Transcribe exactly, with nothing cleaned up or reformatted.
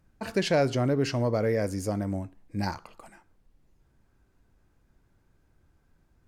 وقتش از جانب شما برای عزیزانمون نقل کنم.